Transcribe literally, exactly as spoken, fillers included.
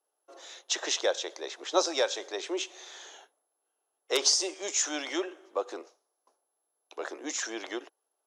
çıkış gerçekleşmiş. Nasıl gerçekleşmiş? Eksi üç virgül bakın bakın üç virgül